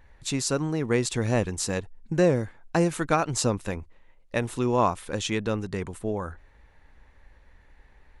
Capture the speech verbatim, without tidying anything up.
She suddenly raised her head and said, "There, I have forgotten something," and flew off as she had done the day before.